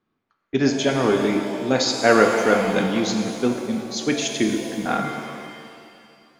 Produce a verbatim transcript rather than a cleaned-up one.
It is generally less error-prone than using the built-in switchtoo command.